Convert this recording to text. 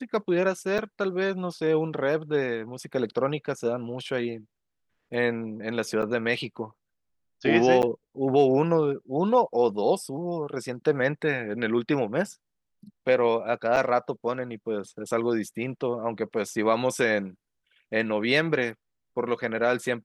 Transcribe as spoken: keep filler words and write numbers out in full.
música pudiera ser, tal vez, no sé, un rap de música electrónica, se dan mucho ahí en, en, en la Ciudad de México. Sí, sí. Hubo, hubo uno, uno o dos hubo recientemente en el último mes, pero a cada rato ponen y pues es algo distinto, aunque pues si vamos en, en noviembre, por lo general siempre